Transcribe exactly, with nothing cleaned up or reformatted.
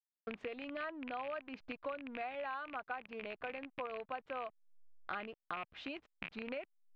कावन्सिलिंगान नवो दिश्टिकोण मेळ्ळा म्हाका जिणे कडेन पळोवपाचो आनी आपशींच जिणेंत